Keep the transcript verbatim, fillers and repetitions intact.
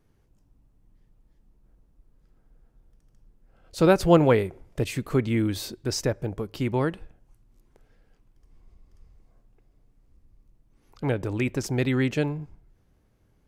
So that's one way that you could use the step input keyboard. I'm going to delete this MIDI region